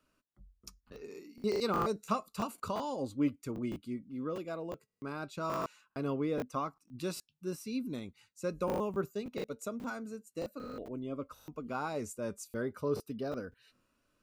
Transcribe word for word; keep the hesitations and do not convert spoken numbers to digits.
you, you know, tough tough calls week to week. You you really got to look at the matchup. I know we had talked just this evening, said don't overthink it, but sometimes it's difficult when you have a clump of guys that's very close together.